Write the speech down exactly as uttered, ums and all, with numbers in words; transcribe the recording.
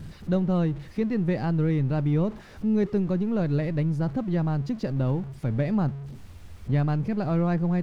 đồng thời khiến tiền vệ Adrien Rabiot, người từng có những lời lẽ đánh giá thấp Yamal trước trận đấu, phải bẽ mặt. Yamal khép lại Euro hai không hai